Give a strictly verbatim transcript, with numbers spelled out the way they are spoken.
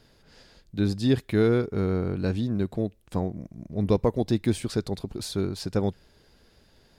de se dire que euh, la vie ne compte, enfin, on ne doit pas compter que sur cette entreprise, ce, cette aventure.